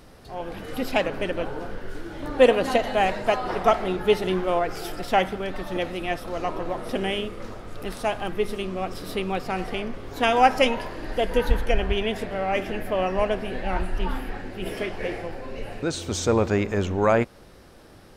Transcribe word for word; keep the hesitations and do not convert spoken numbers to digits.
Oh, just had a bit of a bit of a setback, but it got me visiting rights. The social workers and everything else were like a rock to me. And so, uh, visiting rights to see my son Tim. So I think that this is going to be an inspiration for a lot of the um, these, these street people. This facility is right